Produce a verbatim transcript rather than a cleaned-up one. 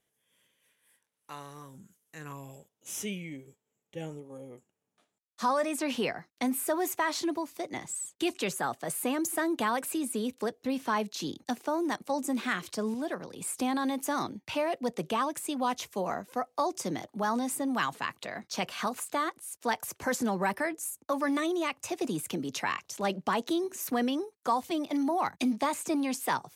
Um, and I'll see you down the road. Holidays are here, and so is fashionable fitness. Gift yourself a Samsung Galaxy Z Flip three five G, a phone that folds in half to literally stand on its own. Pair it with the Galaxy Watch four for ultimate wellness and wow factor. Check health stats, flex personal records. Over ninety activities can be tracked, like biking, swimming, golfing, and more. Invest in yourself.